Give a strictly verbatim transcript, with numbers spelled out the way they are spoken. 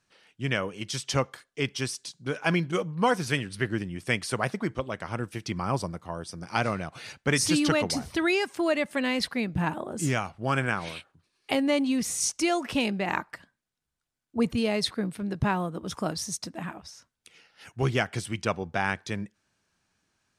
you know, it just took, it just, I mean, Martha's Vineyard is bigger than you think. So I think we put like one hundred fifty miles on the car or something. I don't know. But it so just took a while. So you went to three or four different ice cream parlors. Yeah, one an hour. And then you still came back with the ice cream from the parlor that was closest to the house. Well, yeah, because we double backed. And